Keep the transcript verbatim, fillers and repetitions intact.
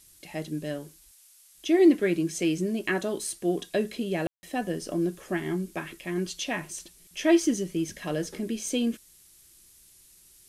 head and bill. During the breeding season, the adults sport ochre yellow feathers on the crown, back and chest. Traces of these colours can be seen